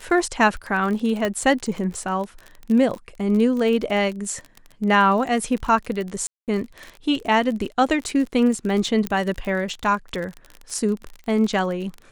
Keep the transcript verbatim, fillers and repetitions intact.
First half-crown, he had said to himself, milk and new-laid eggs. Now, as he pocketed the second, he added the other two things mentioned by the parish doctor, soup and jelly.